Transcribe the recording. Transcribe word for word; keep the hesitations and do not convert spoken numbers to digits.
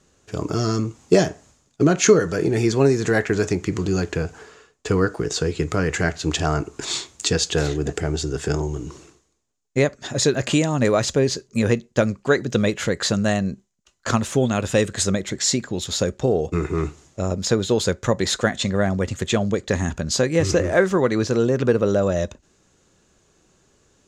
film. Um, yeah, I'm not sure, but, you know, he's one of these directors I think people do like to, to work with, so he could probably attract some talent just uh, with the premise of the film. And Yep. So uh, Keanu, I suppose, you know, he'd done great with The Matrix and then kind of fallen out of favour because the Matrix sequels were so poor. Mm-hmm. Um, so he was also probably scratching around waiting for John Wick to happen. So yes, mm-hmm. everybody was at a little bit of a low ebb.